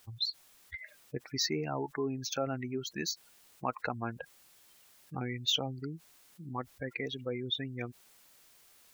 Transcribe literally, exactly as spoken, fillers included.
Let me see how to install and use this mud command. Now install the mud package by using yum